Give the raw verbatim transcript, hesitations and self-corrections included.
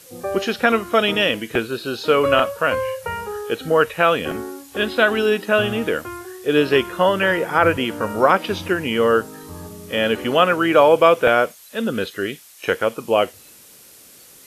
which is kind of a funny name because this is so not French. It's more Italian, and it's not really Italian either. It is a culinary oddity from Rochester, New York, and if you want to read all about that and the mystery, check out the blog.